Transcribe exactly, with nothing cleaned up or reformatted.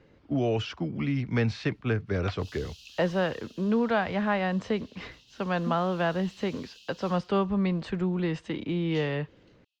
uoverskuelige, men simple hverdagsopgave? Altså, nu der, jeg har jeg en ting, som er en meget hverdagsting, som har stået på min to-do-liste i, øh,